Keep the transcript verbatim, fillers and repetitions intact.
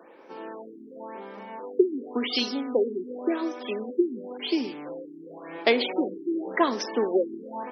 并不是因为你焦急用事，而是告诉我